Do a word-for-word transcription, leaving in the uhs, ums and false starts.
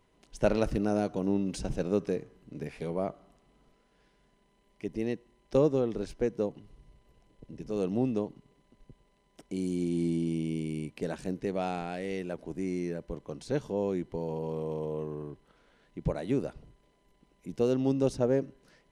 Está relacionada con un sacerdote de Jehová que tiene todo el respeto de todo el mundo y que la gente va a él a acudir por consejo y por, y por ayuda. Y todo el mundo sabe